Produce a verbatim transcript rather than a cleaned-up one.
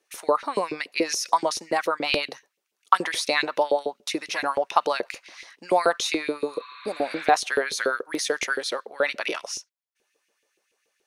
for whom is almost never made understandable to the general public, nor to, you know, investors or researchers or, or anybody else.